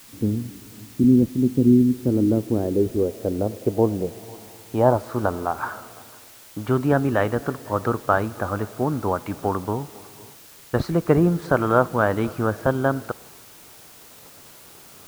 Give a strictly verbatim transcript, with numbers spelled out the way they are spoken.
তিনি রাসূল করিম সাল্লাল্লাহু আলাইহি ওয়াসাল্লামকে বললেন, ইয়া রাসূলাল্লাহ, যদি আমি লাইলাতুল কদর পাই তাহলে কোন দোয়াটি পড়ব? রাসূল করিম সাল্লাল্লাহু আলাইহি ওয়াসাল্লাম